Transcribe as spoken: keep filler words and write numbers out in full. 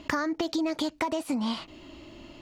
完璧な結果ですね。